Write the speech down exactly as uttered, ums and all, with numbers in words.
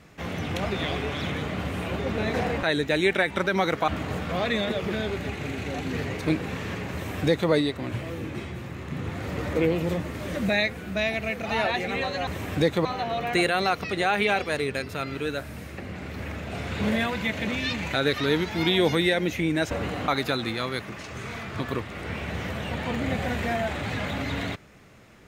ले चलिए ट्रैक्टर ते मगर पा देखो भाई एक मिनट बैग बैग ट्रैक्टर ते देखो तेरह लाख पचास हज़ार रुपये रेट है किसान वीरो दा। देख लो ये भी पूरी ओह ही है मशीन है आगे चलती है। वेखो उपरों